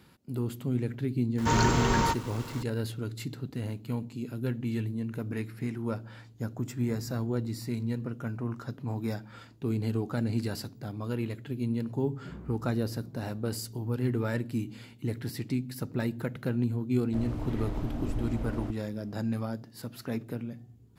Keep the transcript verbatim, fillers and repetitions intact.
दोस्तों, electric engine diesel engine से बहुत ही ज़्यादा सुरक्षित होते हैं, क्योंकि अगर डीजल इंजन का ब्रेक फेल हुआ या कुछ भी ऐसा हुआ जिससे इंजन पर कंट्रोल ख़त्म हो गया तो इन्हें रोका नहीं जा सकता, मगर इलेक्ट्रिक इंजन को रोका जा सकता है। बस ओवरहेड वायर की इलेक्ट्रिसिटी सप्लाई कट करनी होगी और इंजन खुद ब खुद कुछ दूरी पर रुक जाएगा। धन्यवाद। सब्सक्राइब कर लें।